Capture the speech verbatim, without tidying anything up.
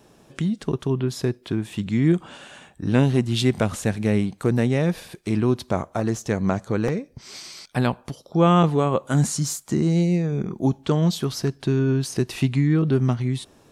Autour de cette figure, l'un rédigé par Sergueï Konaïev et l'autre par Alistair Macaulay. Alors pourquoi avoir insisté autant sur cette, cette figure de Marius ?